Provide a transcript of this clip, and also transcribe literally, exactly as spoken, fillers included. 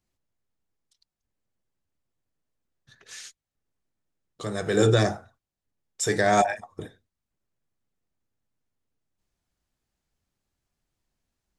Con la pelota se cagaba de hambre.